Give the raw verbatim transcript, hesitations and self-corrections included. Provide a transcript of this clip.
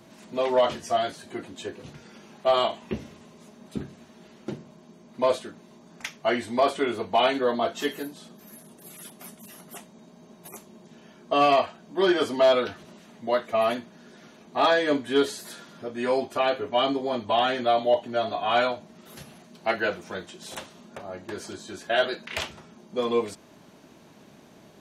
No rocket science to cooking chicken. Uh, mustard. I use mustard as a binder on my chickens. Uh, really doesn't matter what kind. I am just of the old type. If I'm the one buying and I'm walking down the aisle, I grab the French's. I guess it's just habit. Don't know if it's